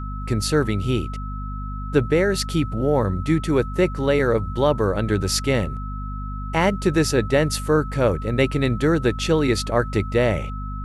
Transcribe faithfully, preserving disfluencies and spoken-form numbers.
conserving heat. The bears keep warm due to a thick layer of blubber under the skin. Add to this a dense fur coat and they can endure the chilliest Arctic day.